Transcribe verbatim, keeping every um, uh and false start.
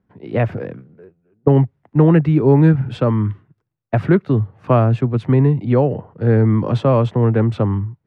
ja, nogle, nogle af de unge, som er flygtet fra Schubertsminde i år, øhm, og så også nogle af dem, som